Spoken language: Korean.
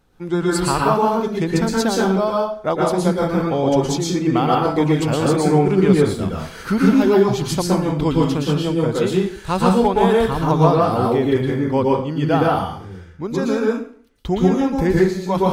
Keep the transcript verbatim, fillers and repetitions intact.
문제를 사과하는 게 괜찮지 않은가라고 생각하는 어, 정치인들이 많았던 게 자연스러운 흐름이었습니다. 그리하여 구십삼 년부터 이천십 년까지 다섯 번의 담화가 나오게 된 것입니다. 문제는 동일본 대지진과